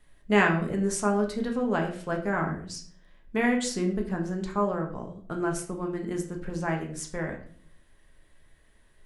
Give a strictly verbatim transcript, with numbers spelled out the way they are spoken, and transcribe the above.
Now, in the solitude of a life like ours, marriage soon becomes intolerable unless the woman is the presiding spirit.